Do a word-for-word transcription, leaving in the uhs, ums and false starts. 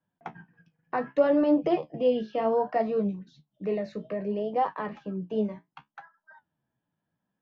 Actualmente dirige a Boca Juniors de la Superliga Argentina.